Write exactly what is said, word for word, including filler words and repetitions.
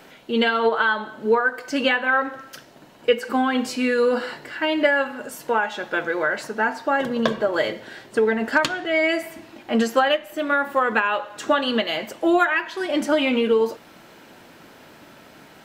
you know, um, work together, it's going to kind of splash up everywhere. So that's why we need the lid. So we're going to cover this and just let it simmer for about twenty minutes, or actually until your noodles